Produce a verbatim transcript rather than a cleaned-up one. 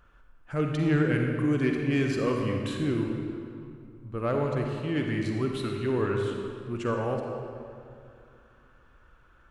How dear and good it is of you, too. But I want to hear these lips of yours, which are all